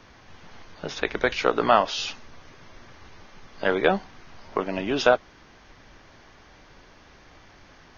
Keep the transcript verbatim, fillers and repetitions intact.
Let's take a picture of the mouse. There we go. We're going to use that.